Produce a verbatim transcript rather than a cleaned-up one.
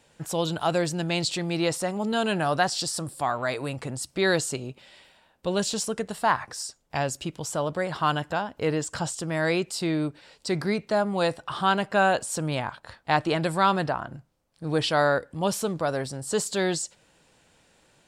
Sold and others in the mainstream media saying, well, no, no, no, that's just some far right-wing conspiracy. But let's just look at the facts. As people celebrate Hanukkah, it is customary to, to greet them with Hanukkah Sameach. At the end of Ramadan, we wish our Muslim brothers and sisters